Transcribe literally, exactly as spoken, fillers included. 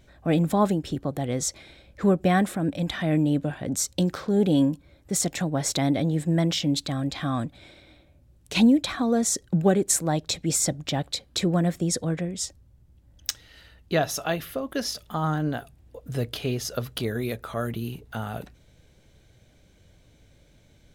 or involving people, that is, who were banned from entire neighborhoods, including the Central West End, and you've mentioned downtown. Can you tell us what it's like to be subject to one of these orders? Yes, I focused on the case of Gary Accardi, uh,